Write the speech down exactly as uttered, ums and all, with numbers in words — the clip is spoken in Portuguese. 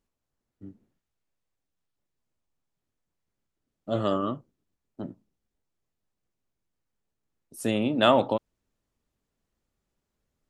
Aham. Sim, não.